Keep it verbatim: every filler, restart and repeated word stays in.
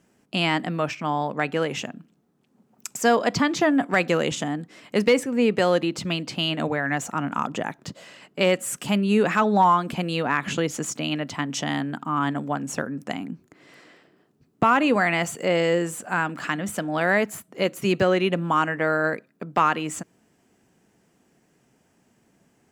and emotional regulation. So attention regulation is basically the ability to maintain awareness on an object. It's can you, how long can you actually sustain attention on one certain thing? Body awareness is um, kind of similar. It's it's the ability to monitor body's